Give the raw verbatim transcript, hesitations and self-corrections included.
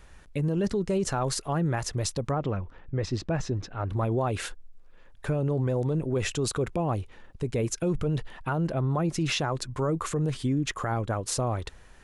In the little gatehouse I met Mister Bradlow, Missus Besant, and my wife. Colonel Milman wished us goodbye, the gate opened, and a mighty shout broke from the huge crowd outside.